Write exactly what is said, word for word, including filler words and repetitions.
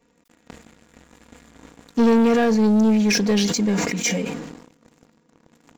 Я ни разу не вижу даже тебя включай.